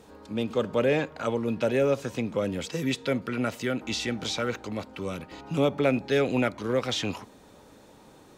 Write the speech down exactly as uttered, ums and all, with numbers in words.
Me incorporé a voluntariado hace cinco años. Te he visto en plena acción y siempre sabes cómo actuar. No me planteo una Cruz Roja sin...